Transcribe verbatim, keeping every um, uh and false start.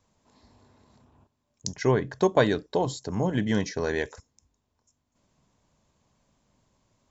джой кто поет тост мой любимый человек